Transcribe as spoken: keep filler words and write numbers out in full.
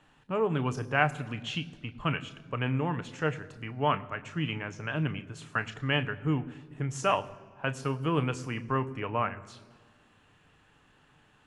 Not only was a dastardly cheat to be punished, but an enormous treasure to be won by treating as an enemy this French commander who, himself, had so villainously broke the alliance.